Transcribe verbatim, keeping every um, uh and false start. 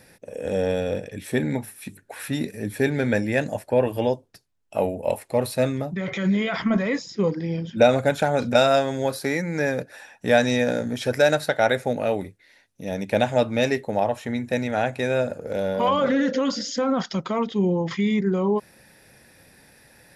آه، الفيلم في, في الفيلم مليان افكار غلط او افكار سامة. ده كان ايه، احمد عز ولا ايه؟ لا، ما كانش احمد، ده ممثلين آه، يعني آه، مش هتلاقي نفسك عارفهم قوي. يعني كان احمد مالك ومعرفش مين تاني معاه كده اه، آه، ليلة راس السنة افتكرته في اللي هو